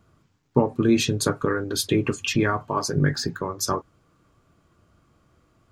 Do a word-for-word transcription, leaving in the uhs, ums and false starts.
Populations occur in the state of Chiapas in Mexico and South America.